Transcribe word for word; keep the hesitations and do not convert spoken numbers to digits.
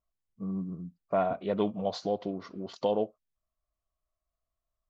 م، فيا دوب مواصلاته وش- وفطاره